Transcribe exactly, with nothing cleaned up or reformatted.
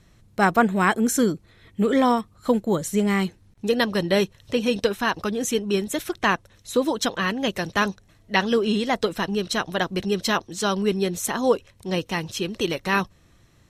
và văn hóa ứng xử, nỗi lo không của riêng ai. Những năm gần đây, tình hình tội phạm có những diễn biến rất phức tạp, số vụ trọng án ngày càng tăng. Đáng lưu ý là tội phạm nghiêm trọng và đặc biệt nghiêm trọng do nguyên nhân xã hội ngày càng chiếm tỷ lệ cao.